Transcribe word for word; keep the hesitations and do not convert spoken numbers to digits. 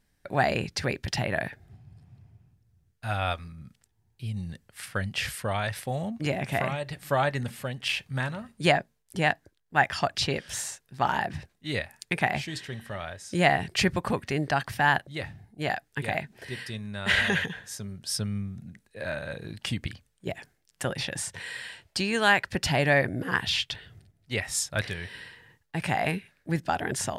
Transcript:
way to eat potato? Um, in French fry form. Yeah, okay. Fried, fried in the French manner. Yep, yep. Like hot chips vibe. Yeah. Okay. Shoestring fries. Yeah. Triple cooked in duck fat. Yeah. Yeah. Okay. Yeah. Dipped in uh, some some uh, Kewpie. Yeah. Delicious. Do you like potato mashed? Yes, I do. Okay. With butter and salt.